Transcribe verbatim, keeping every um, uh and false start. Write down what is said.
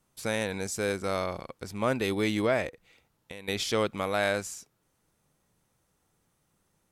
saying, and it says, uh, it's Monday, where you at? And they showed my last